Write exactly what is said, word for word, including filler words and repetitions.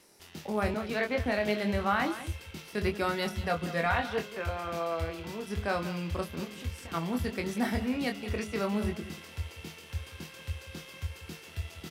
Ой, ну «Европейский, наверное, медленный вальс». Все-таки он меня всегда будоражит. И музыка просто, ну, вся музыка, не знаю, нет некрасивой музыки.